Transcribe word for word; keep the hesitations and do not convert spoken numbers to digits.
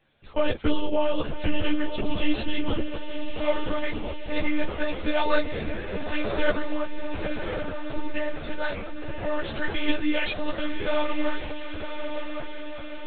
Quiet for a little while, turn it over to Blaze Enigma. Alright, idiot, thanks Alex. Thanks to everyone who tuned in tonight for our streaming of the actual event.